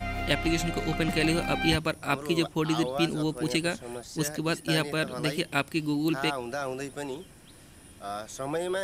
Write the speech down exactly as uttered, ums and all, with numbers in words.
Application को open कर लिया। अब यहाँ पर आपकी जो फोर डिजिट पिन वो पूछेगा। उसके बाद यहाँ पर देखिए आपकी गूगल पे